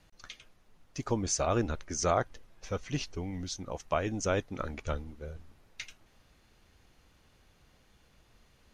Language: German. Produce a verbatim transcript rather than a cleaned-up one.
Die Kommissarin hat gesagt, Verpflichtungen müssen auf beiden Seiten eingegangen werden.